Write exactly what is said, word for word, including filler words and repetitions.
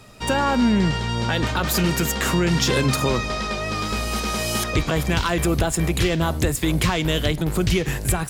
Dann ein absolutes Cringe-Intro. Ich rechne also das Integrieren, hab deswegen keine Rechnung von dir. Sagst